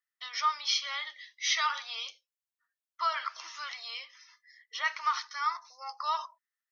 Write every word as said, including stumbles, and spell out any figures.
Jean-Michel Charlier, Paul Couvelier, Jacques Martin ou encore